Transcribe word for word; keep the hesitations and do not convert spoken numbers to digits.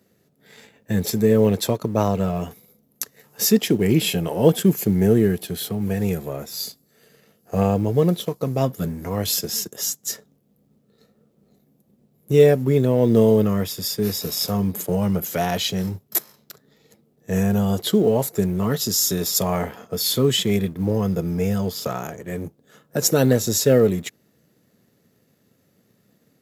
And today I want to talk about uh, a situation all too familiar to so many of us. Um, I want to talk about the narcissist. Yeah, we all know a narcissist as some form of fashion. And uh, too often, narcissists are associated more on the male side. And that's not necessarily true.